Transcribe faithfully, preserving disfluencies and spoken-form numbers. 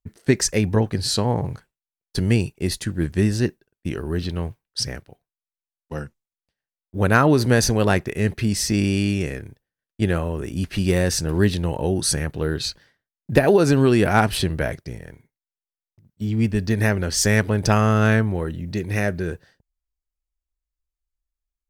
fix a broken song, to me, is to revisit the original sample. Word. When I was messing with like the M P C and, you know, the E P S and original old samplers, that wasn't really an option back then. You either didn't have enough sampling time or you didn't have the